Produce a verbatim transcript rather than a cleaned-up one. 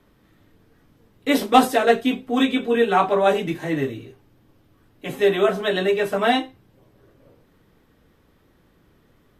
इस बस चालक की पूरी की पूरी लापरवाही दिखाई दे रही है। इसने रिवर्स में लेने के समय